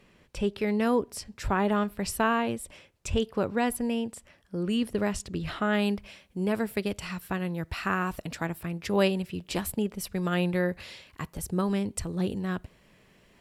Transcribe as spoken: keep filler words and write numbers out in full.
Take your notes, try it on for size, take what resonates, leave the rest behind. Never forget to have fun on your path and try to find joy. And if you just need this reminder at this moment to lighten up,